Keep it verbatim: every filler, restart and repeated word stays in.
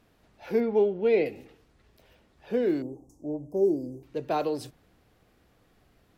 Who will win? Who will be the battle's